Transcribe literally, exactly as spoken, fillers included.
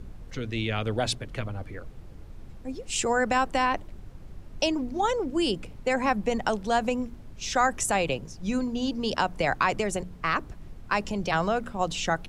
after the, uh, the respite coming up here. Are you sure about that? In one week, there have been eleven shark sightings. You need me up there. I, there's an app I can download called Shark